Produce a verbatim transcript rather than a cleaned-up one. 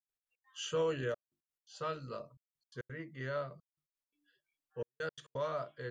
Soia, salda, txerrikia, oilaskoa eta